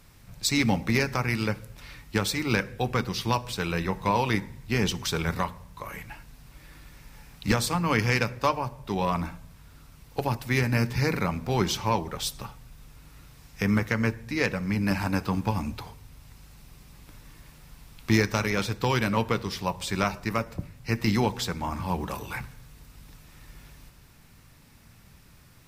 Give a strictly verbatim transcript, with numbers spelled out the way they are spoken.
Simon Pietarille ja sille opetuslapselle, joka oli Jeesukselle rakkain. Ja sanoi heidät tavattuaan, ovat vieneet Herran pois haudasta, emmekä me tiedä, minne hänet on pantu. Pietari ja se toinen opetuslapsi lähtivät heti juoksemaan haudalle.